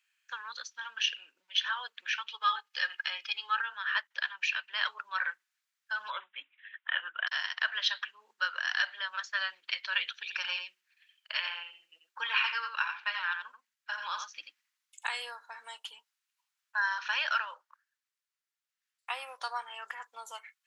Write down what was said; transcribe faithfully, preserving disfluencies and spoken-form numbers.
خلاص أصل أنا مش مش هاقعد مش هاطلب أقعد آمم آآ تاني مرّة مع حد أنا مش قابلاه أول مرّة، فاهمة قصدي؟ آآ بابقى قابلة شكله، بابقى قابلة مثلًا آآ طريقته في الكلام، آآ كل حاجة بابقى عارفاها عنه، فاهمة قصدي؟ أيوه فاهماكِ. ف فهي آراء. أيوه طبعًا هي وجهات نظر.